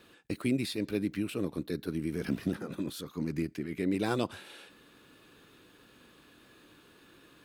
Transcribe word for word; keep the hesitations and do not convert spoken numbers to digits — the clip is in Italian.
E quindi sempre di più sono contento di vivere a Milano, non so come dirti, perché Milano